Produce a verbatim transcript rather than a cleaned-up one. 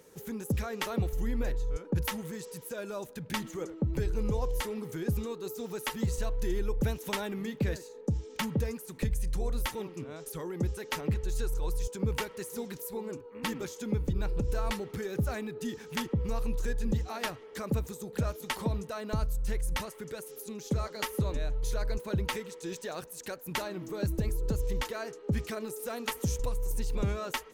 Du findest keinen Reim auf Rematch. Jetzt rufe ich die Zeile auf den Beatrap. Wäre eine Option gewesen oder sowas wie ich hab die Eloquenz von einem Mikesh. Du denkst, du kickst die Todesrunden. Sorry, mit der Krankheit ist es raus, die Stimme wirkt dich so gezwungen. Lieber Stimme wie nach einer Darm-O P als eine, die wie nach dem Tritt in die Eier. Kampf einfach so klar zu kommen, deine Art zu texten passt viel besser zu einem Schlagersong. yeah. Schlaganfall, den krieg ich dich, die achtzig Cuts in deinem Verse. Denkst du, das klingt geil? Wie kann es sein, dass du Spaß das nicht mal hörst?